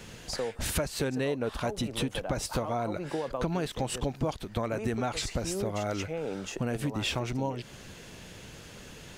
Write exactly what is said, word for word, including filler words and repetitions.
façonner notre attitude pastorale. Comment est-ce qu'on se comporte dans la démarche pastorale? On a vu des changements